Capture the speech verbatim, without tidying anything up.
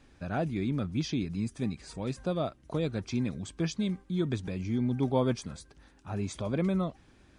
da radio ima više jedinstvenih svojstava koja ga čine uspešnim i obezbeđuju mu dugovečnost, ali istovremeno